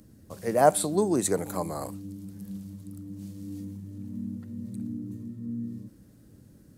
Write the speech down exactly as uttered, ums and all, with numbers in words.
It absolutely is going to come out.